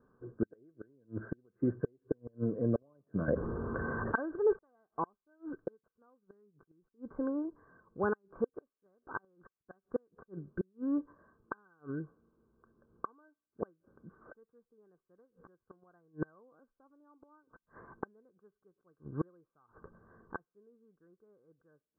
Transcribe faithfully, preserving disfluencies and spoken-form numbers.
with Avery and see what she's tasting in, in the wine tonight. I was going to say, also, it smells very juicy to me. When I take a sip, I expect it to be um, almost like citrusy and acidic, just from what I know of Sauvignon Blancs, and then it just gets like really soft. As soon as you drink it, it just